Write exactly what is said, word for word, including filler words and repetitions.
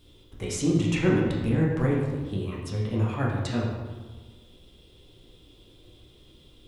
"They seem determined to bear it bravely," he answered in a hearty tone.